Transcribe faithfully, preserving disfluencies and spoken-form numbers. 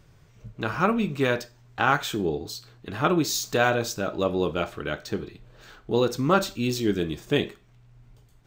Now, how do we get actuals and how do we status that level of effort activity? Well, it's much easier than you think.